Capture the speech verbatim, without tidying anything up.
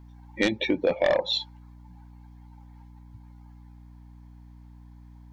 into the house.